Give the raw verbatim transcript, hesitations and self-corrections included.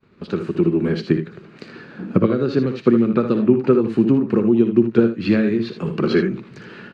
el nostre futur domèstic. A vegades hem experimentat el dubte del futur, però avui el dubte ja és el present.